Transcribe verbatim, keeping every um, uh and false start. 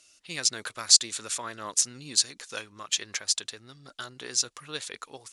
He has no capacity for the fine arts and music, though much interested in them, and is a prolific author.